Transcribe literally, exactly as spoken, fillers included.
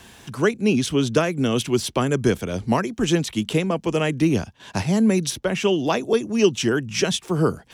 Great-niece was diagnosed with spina bifida. Marty Przinski came up with an idea, a handmade special lightweight wheelchair just for her.